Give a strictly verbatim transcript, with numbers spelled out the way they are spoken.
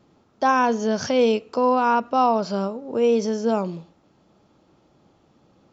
Does he go about wisdom?